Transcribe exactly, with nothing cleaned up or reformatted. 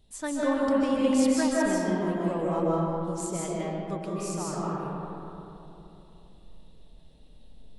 I'm going to be an expressman when I grow up, he said, looking sorry.